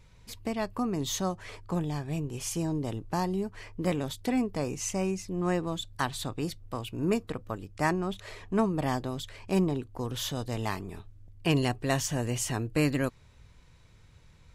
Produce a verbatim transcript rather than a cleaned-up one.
La espera comenzó con la bendición del palio de los treinta y seis nuevos arzobispos metropolitanos nombrados en el curso del año. En la plaza de San Pedro